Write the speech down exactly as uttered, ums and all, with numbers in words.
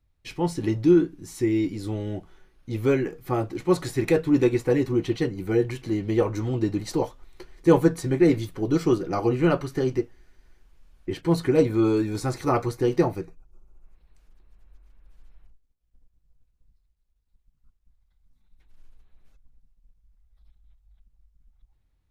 Je pense que les deux, c'est ils ont ils veulent enfin je pense que c'est le cas de tous les Dagestanais et tous les Tchétchènes, ils veulent être juste les meilleurs du monde et de l'histoire. Tu sais en fait ces mecs-là ils vivent pour deux choses, la religion et la postérité. Et je pense que là il veut il veut s'inscrire dans la postérité en fait.